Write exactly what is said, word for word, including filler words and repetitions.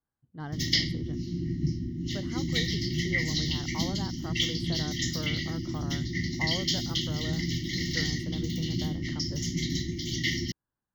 not in a transition. But how great did you feel when we had all of that properly set up for our car, all of the umbrella insurance and everything that that encompassed?